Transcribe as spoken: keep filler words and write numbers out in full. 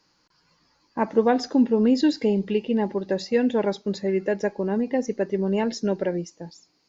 Aprovar els compromisos que impliquin aportacions o responsabilitats econòmiques i patrimonials no previstes.